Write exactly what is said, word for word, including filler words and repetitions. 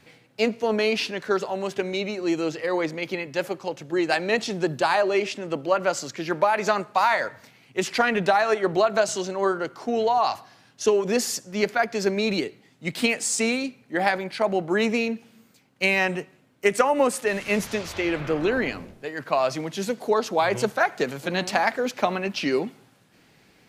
Inflammation occurs almost immediately, those airways, making it difficult to breathe. I mentioned the dilation of the blood vessels because your body's on fire. It's trying to dilate your blood vessels in order to cool off. So this, the effect is immediate. You can't see, you're having trouble breathing, and it's almost an instant state of delirium that you're causing, which is, of course, why it's effective. If an attacker's coming at you,